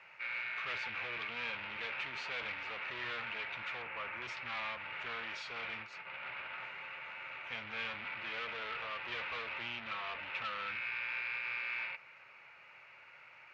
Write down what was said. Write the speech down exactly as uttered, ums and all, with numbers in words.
press and hold it in. You got two settings up here that are controlled by this knob, various settings, and then the other uh, B F O B knob you turn.